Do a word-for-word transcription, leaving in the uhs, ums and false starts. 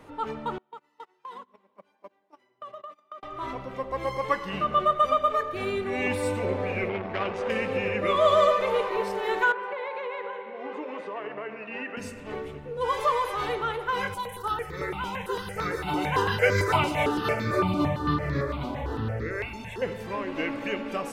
Bist du mir ganz gegeben? Oh, bin ich dir ganz gegeben? Nun so sei mein liebes Täubchen. Nun so sei mein Herz und Träubchen. Freunde, wird das